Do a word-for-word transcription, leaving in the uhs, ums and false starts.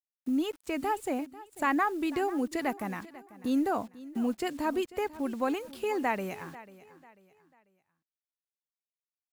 ᱱᱤᱛ ᱪᱮᱫᱟᱜ ᱥᱮ ᱥᱟᱱᱟᱢ ᱵᱤᱰᱟᱹᱣ ᱢᱩᱪᱟᱹᱫ ᱟᱠᱟᱱᱟ, ᱤᱧ ᱫᱚ ᱢᱩᱪᱟᱹᱫ ᱫᱷᱟᱹᱵᱤᱡ ᱛᱮ ᱯᱷᱩᱴᱵᱚᱞᱤᱧ ᱠᱷᱮᱞ ᱫᱟᱲᱮᱭᱟᱜᱼᱟ ᱾